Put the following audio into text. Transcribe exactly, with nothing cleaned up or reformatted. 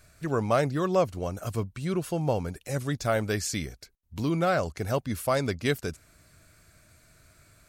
You remind your loved one of a beautiful moment every time they see it. Blue Nile can help you find the gift that